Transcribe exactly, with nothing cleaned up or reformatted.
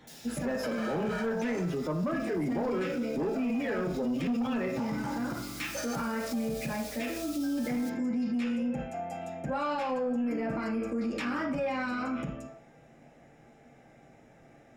That's a motor for dreams with a Mercury motor. We'll be here when you want it. तो आज मैं try करूँगी दही पूरी भी। वाओ, मेरा पानी पूरी आ गया।